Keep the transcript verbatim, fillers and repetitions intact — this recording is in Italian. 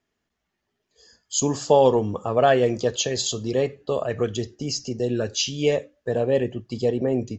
Sul forum avrai anche accesso diretto ai progettisti della C I E per avere tutti i chiarimenti